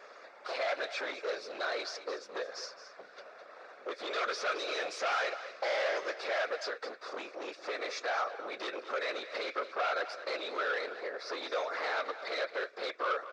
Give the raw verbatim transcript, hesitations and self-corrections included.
Cabinetry as nice as this. If you notice on the inside, all the cabinets are completely finished out. We didn't put any paper products anywhere in here, so you don't have a paper, paper